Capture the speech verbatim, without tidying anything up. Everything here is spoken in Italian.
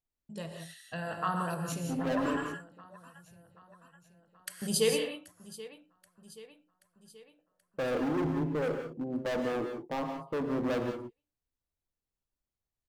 eh, amo la cucina italiana. Dicevi? Dicevi? Dicevi? Dicevi? Eh, io invece mi vedo pazzo per la